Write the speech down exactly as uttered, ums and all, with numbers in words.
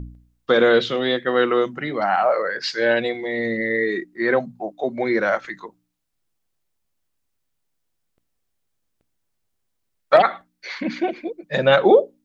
Pero eso había que verlo en privado. Ese anime era un poco muy gráfico. Ah, en, uh,